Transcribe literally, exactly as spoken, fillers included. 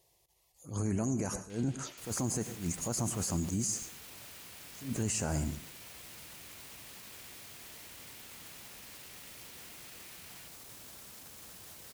Rue Langgarten, soixante-sept mille trois cent soixante-dix, Hildesheim.